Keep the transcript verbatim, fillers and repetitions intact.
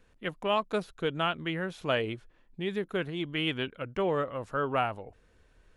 If Glaucus could not be her slave, neither could he be the adorer of her rival.